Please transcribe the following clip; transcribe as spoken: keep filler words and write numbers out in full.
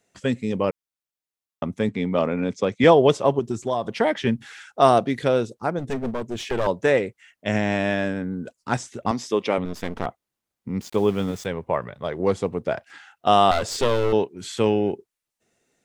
thinking about I'm thinking about it, and it's like, yo, what's up with this law of attraction? Uh, because I've been thinking about this shit all day, and I st- I'm still driving the same car. I'm still living in the same apartment. Like, what's up with that? Uh, so, so